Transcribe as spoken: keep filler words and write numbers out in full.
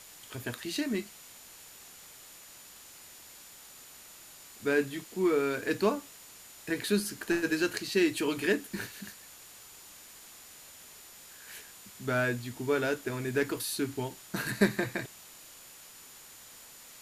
Je préfère tricher, mec. Bah, du coup, euh, et toi? T'as quelque chose que t'as déjà triché et tu regrettes? Bah, du coup, voilà, t'es- on est d'accord sur ce point.